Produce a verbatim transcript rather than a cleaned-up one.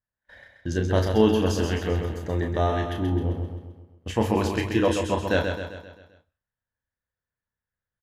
Je les aime pas trop, tu vois, c'est vrai que dans les bars et tout, euh, franchement, faut respecter leurs supporters.